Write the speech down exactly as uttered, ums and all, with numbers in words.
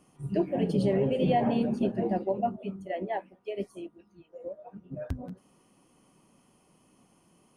Dukurikije Bibiliya ni iki tutagomba kwitiranya ku byerekeye ubugingo?